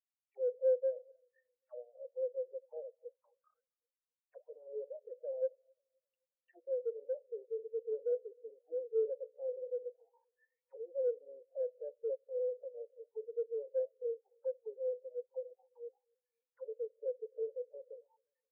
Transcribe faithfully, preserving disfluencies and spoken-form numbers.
There's a politics going on. And on the investor side, two-thirds of investors, individual investors, seem really good at the positive in the past. And even in these sector financial markets, individual investors, especially those in the twenty to thirty, and we think that the things are taking off.